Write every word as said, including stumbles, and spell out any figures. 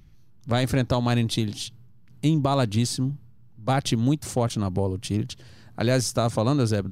Vai enfrentar o Marin Cilic embaladíssimo. Bate muito forte na bola o Cilic. Aliás, você estava falando, Eusébio,